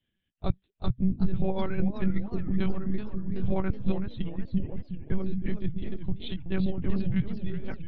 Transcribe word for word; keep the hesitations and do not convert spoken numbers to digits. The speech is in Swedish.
Att, att ni har en, en vision, ni har en vision, ni har ett långsiktigt mål, ni har ett brutit ner kortsiktiga mål, ni har ett brutit ner